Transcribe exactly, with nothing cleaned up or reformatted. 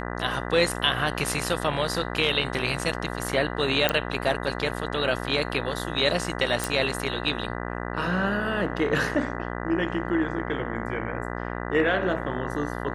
Ah, pues, ajá, que se hizo famoso que la inteligencia artificial podía replicar cualquier fotografía que vos subieras y te la hacía al estilo Ghibli. Ah, que mira qué curioso que lo mencionas. Eran las famosas